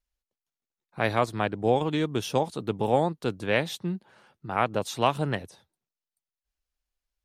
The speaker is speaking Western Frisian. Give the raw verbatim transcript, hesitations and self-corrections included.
Hy hat mei de buorlju besocht de brân te dwêsten, mar dat slagge net.